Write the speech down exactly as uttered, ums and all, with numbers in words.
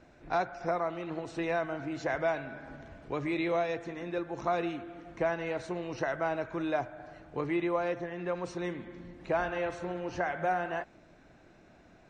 أكثر منه صياما في شعبان. وفي رواية عند البخاري كان يصوم شعبان كله. وفي رواية عند مسلم كان يصوم شعبان